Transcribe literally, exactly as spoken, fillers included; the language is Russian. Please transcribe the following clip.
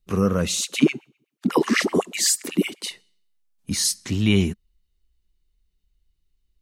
прорасти, должно истлеть. Истлеет.